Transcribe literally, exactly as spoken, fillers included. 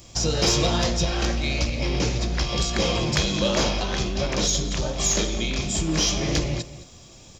Zweiter geht, es kommt immer anders, und trotzdem nie zu spät.